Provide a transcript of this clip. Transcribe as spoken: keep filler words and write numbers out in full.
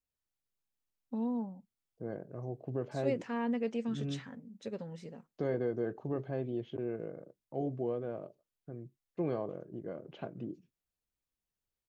哦，对，然后 Cooper 所以 Pedy，它那个地方是嗯，产这个东西的。对对对，Cooper Pedy 是欧泊的很重要的一个产地。